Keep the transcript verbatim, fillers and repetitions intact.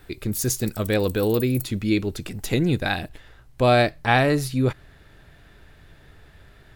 consistent availability to be able to continue that. But as you